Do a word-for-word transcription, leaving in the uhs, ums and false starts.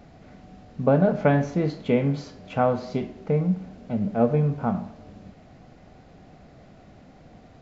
Bernard Francis James Chau Sik Ting and Alvin Pang